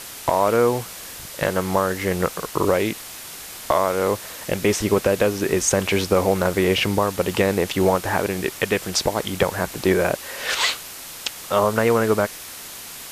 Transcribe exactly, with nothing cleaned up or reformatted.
auto and a margin right auto, and basically what that does is centers the whole navigation bar. But again, if you want to have it in a different spot, you don't have to do that. Um, now you want to go back